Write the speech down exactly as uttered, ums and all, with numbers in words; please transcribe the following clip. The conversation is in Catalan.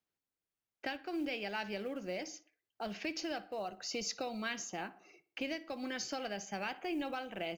Tal com deia l'àvia Lourdes, el fetge de porc, si es cou massa, queda com una sola de sabata i no val res.